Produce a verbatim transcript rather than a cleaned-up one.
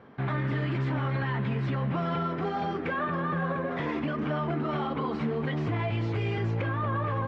Under your tongue like it's your bubble gum. You're blowing bubbles till the taste is gone.